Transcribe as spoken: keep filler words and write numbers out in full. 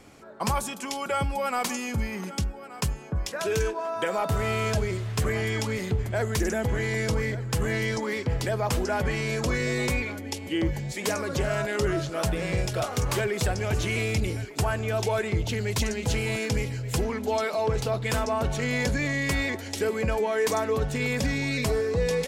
I'm asking to them wanna be we. Yeah, them a pre we, pre we. Every day them pre we, pre we. Never could I be we. Yeah, see I'm a generational thinker. Girlish I'm your genie. One your body, chimmy, chimmy, chimmy. Fool boy always talking about T V. Say we no worry about no T V. Yeah.